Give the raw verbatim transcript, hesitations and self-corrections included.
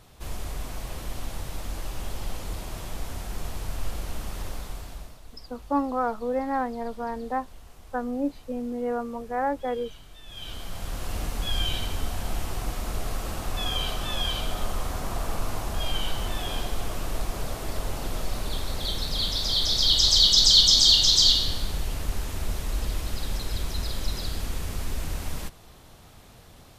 isoko ngo ahure n'Abanyarwanda bamwishimire bamugaragarize.